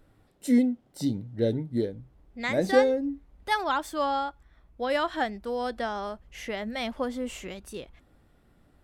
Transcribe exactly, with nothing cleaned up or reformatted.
军警人员，男 生, 男生。但我要说，我有很多的学妹或是学姐，